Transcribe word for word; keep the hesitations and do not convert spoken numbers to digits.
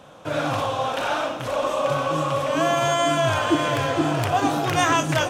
خونه حضرت